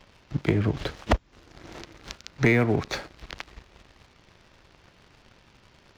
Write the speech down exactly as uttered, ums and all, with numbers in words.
Бейрут. Бейрут.